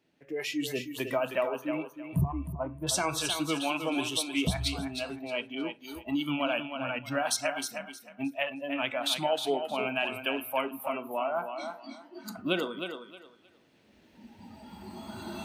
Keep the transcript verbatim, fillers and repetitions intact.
issues that, that God dealt with me. Like, this sounds so stupid. One of them is just to be excellent in everything I do, and even when I when I dress, everything. And, and, and like a small bullet point on that is don't fart in front of Laura. Literally, literally, literally.